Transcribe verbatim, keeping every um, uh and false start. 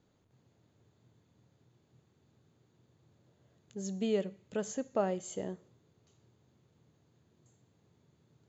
сбер просыпайся